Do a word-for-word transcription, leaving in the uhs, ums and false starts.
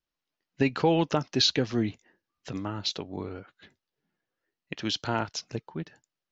They called that discovery the masterwork. It was part liquid,